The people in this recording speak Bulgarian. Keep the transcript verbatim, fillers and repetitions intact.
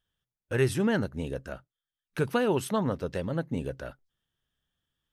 Резюме на книгата. Каква е основната тема на книгата?